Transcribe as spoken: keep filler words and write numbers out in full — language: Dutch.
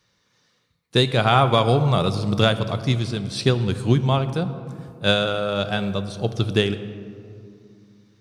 T K H, waarom? Nou, dat is een bedrijf wat actief is in verschillende groeimarkten. Uh, en dat is op te verdelen